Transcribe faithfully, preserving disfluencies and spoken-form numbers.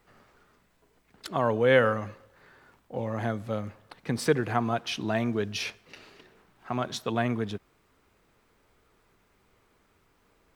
are aware or have uh, considered how much language, how much the language of